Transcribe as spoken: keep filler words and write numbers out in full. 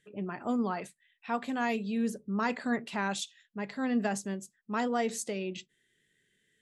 in my own life. How can I use my current cash, my current investments, my life stage